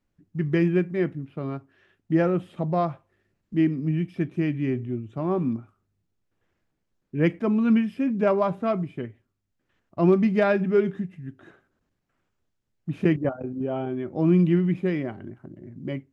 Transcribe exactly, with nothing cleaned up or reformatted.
Bir benzetme yapayım sana. Bir ara Sabah bir müzik seti hediye ediyordu, tamam mı? Reklamında müzik seti devasa bir şey. Ama bir geldi böyle küçücük bir şey geldi yani. Onun gibi bir şey yani. Hani